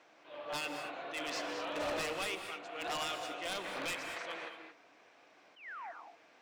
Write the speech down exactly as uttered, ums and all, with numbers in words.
and there was, the away fans weren't allowed to go.